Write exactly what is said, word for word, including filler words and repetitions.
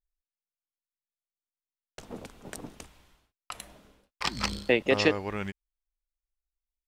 Hey, get uh, it. What do I need?